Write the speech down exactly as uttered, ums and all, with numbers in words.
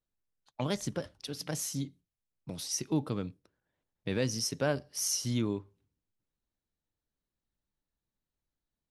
En vrai, c'est pas, tu vois, c'est pas si. Bon, si c'est haut quand même. Mais vas-y, c'est pas si haut.